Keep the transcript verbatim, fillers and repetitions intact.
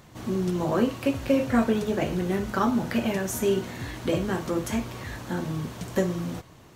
mỗi cái cái property như vậy mình nên có một cái L L C để mà protect um, từng